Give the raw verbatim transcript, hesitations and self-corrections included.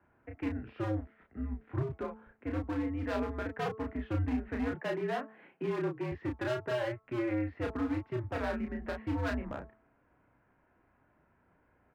que son frutos que no pueden ir a los mercados porque son de inferior calidad, y de lo que se trata es que se aprovechen para la alimentación animal.